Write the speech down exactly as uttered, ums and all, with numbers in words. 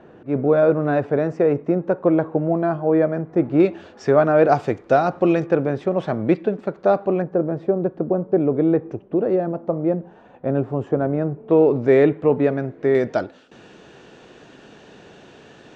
Que puede haber una diferencia distinta con las comunas, obviamente, que se van a ver afectadas por la intervención o se han visto afectadas por la intervención de este puente en lo que es la estructura y además también en el funcionamiento de él propiamente tal.